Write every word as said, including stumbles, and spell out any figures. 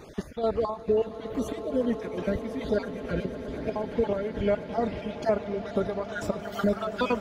इस पर आप रोड पे किसी तरह भी चले जाए, किसी तरह की तरह आपको राइट लेफ्ट हर तीन चार किलोमीटर के बाद